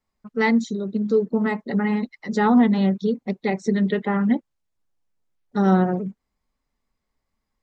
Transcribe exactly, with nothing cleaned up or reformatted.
Plan ছিল, কিন্তু কোনো একটা মানে যাওয়া হয় নাই আর কি, একটা অ্যাক্সিডেন্টের কারণে। আহ